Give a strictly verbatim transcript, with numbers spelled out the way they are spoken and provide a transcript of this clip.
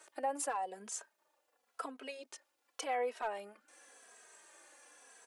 and then silence. Complete, terrifying.